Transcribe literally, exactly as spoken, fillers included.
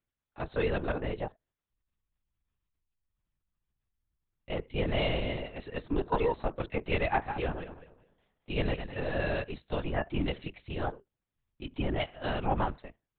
¿Has oído hablar de ella? Eh, tiene, es, es muy curiosa porque tiene acción, tiene uh, historia, tiene ficción y tiene uh, romance.